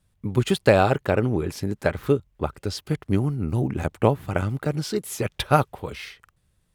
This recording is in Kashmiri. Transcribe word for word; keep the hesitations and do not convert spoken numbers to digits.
بہٕ چھس تیار کرن وٲلۍ سٕنٛد طرفہٕ وقتس پیٹھ میون نوٚو لیپ ٹاپ فراہم کرنہٕ سۭتۍ سیٹھاہ خوش ۔